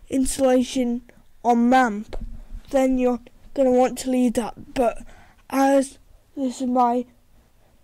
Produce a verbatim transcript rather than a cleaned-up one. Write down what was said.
installation on MAMP, then you're going to want to leave that. But as this is my